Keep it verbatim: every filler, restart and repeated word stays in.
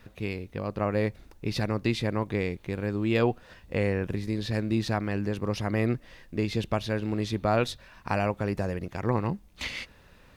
que, que vau traure eixa notícia, no? que, que reduïeu el risc d'incendis amb el desbrossament d'eixes parcel·les municipals a la localitat de Benicarló, no?